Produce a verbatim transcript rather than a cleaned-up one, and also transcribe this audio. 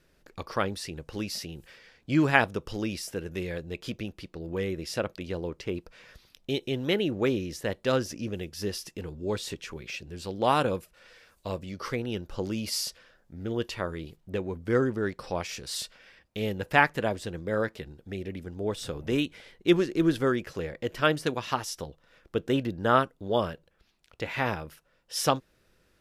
a crime scene, a police scene. You have the police that are there, and they're keeping people away. They set up the yellow tape. In, in many ways, that does even exist in a war situation. There's a lot of, of Ukrainian police, military that were very, very cautious. And the fact that I was an American made it even more so. They, it was, it was very clear. At times they were hostile, but they did not want to have some